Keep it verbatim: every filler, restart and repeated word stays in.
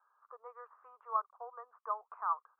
The niggers feed you on Pullmans don't count.